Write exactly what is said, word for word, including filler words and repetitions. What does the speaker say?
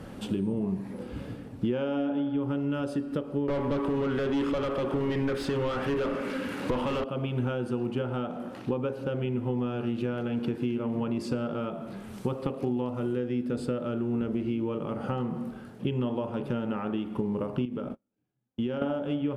مسلمون. يا أيها الناس اتقوا ربكم الذي خلقكم من نفس واحدة وخلق منها زوجها وبث منهما رجالا كثيرا ونساء واتقوا الله الذي تساءلون به والأرحام إن الله كان عليكم رقيبا. يا أيها